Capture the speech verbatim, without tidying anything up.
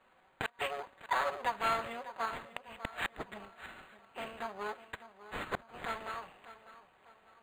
down the value of its in the world.